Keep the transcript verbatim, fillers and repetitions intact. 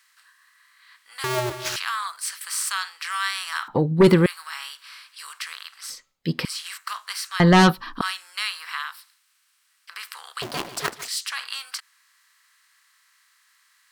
No chance of the sun drying up or withering away your dreams. Because you've got this, my love. I know you have. And before we get into straight into